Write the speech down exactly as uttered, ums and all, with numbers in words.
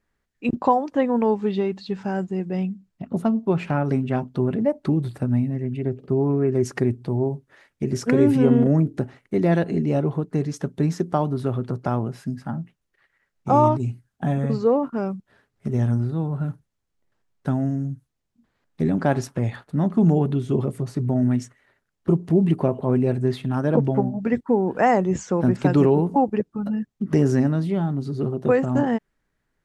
Encontrem um novo jeito de fazer bem. O Fábio Porchat, além de ator, ele é tudo também, né? Ele é diretor, ele é escritor, ele escrevia Uhum. muita. Ele era, ele era o roteirista principal do Zorra Total, assim, sabe? Ó, Ele, o é, Zorra. ele era do Zorra. Então, ele é um cara esperto. Não que o humor do Zorra fosse bom, mas pro público ao qual ele era destinado era O bom. público, é, ele soube Tanto que fazer pro durou público, né? dezenas de anos o Zorra Pois Total. é.